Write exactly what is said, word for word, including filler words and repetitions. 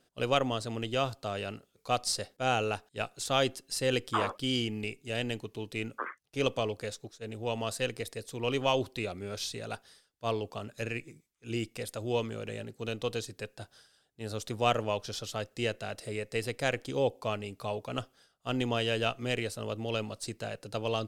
oli varmaan semmoinen jahtaajan katse päällä ja sait selkiä kiinni ja ennen kuin tultiin kilpailukeskukseen, niin huomaa selkeästi, että sulla oli vauhtia myös siellä pallukan liikkeestä huomioiden ja niin kuten totesit, että niin sanotusti varvauksessa sait tietää, että hei, ettei se kärki olekaan niin kaukana. Anni-Maija ja Merja sanovat molemmat sitä, että tavallaan